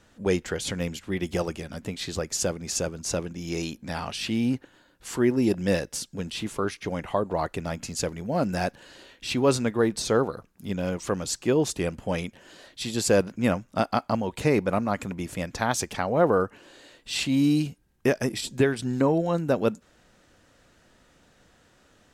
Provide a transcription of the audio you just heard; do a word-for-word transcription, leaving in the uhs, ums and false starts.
waitress. Her name's Rita Gilligan. I think she's like seventy-seven, seventy-eight now. She freely admits when she first joined Hard Rock in nineteen seventy-one that she wasn't a great server. You know, from a skill standpoint, she just said, you know, I- I'm okay, but I'm not going to be fantastic. However, she there's no one that would